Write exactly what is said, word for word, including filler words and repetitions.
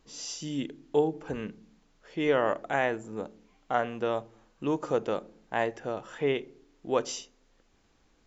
She opened her eyes and looked at her watch.